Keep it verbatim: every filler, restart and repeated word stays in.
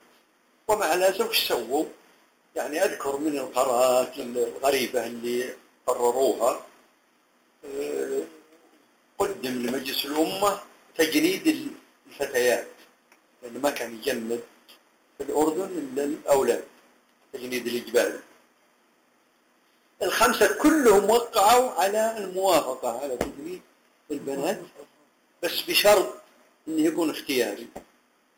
ومع الأسف ايش سووا؟ يعني أذكر من القرارات الغريبة اللي قرروها قدم لمجلس الأمة تجنيد الفتيات، لأنه ما كان يجند في الأردن إلا الأولاد، تجنيد الإجباري. الخمسة كلهم وقعوا على الموافقة على تجنيد البنات، بس بشرط أنه يكون اختياري،